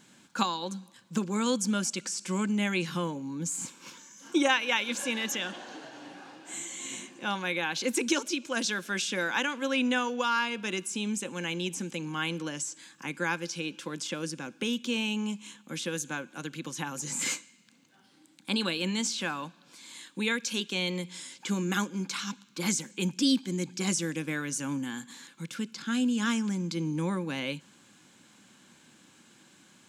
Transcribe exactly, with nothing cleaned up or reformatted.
called The World's Most Extraordinary Homes. yeah, yeah, you've seen it too. Oh my gosh, it's a guilty pleasure for sure. I don't really know why, but it seems that when I need something mindless, I gravitate towards shows about baking or shows about other people's houses. Anyway, in this show, we are taken to a mountaintop desert and deep in the desert of Arizona or to a tiny island in Norway.